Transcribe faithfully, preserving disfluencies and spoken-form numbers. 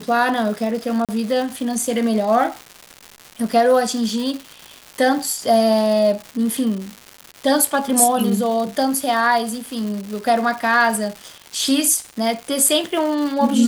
ah, não, eu quero ter uma vida financeira melhor, eu quero atingir tantos, é, enfim, tantos patrimônios Sim. ou tantos reais, enfim, eu quero uma casa X, né? Ter sempre um objetivo